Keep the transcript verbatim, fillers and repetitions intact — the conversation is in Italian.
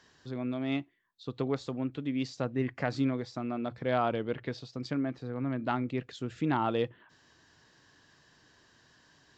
secondo me, sotto questo punto di vista, del casino che sta andando a creare, perché sostanzialmente secondo me Dunkirk sul finale